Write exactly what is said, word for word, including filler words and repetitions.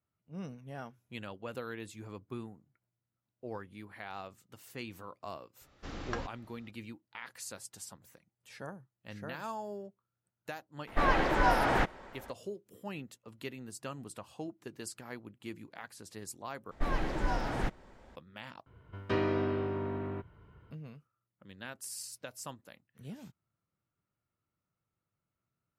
Mm, yeah. You know, whether it is you have a boon or you have the favor of, or I'm going to give you access to something. Sure. And sure. now that might happen. If the whole point of getting this done was to hope that this guy would give you access to his library, a map. Mm-hmm. I mean, that's that's something. Yeah.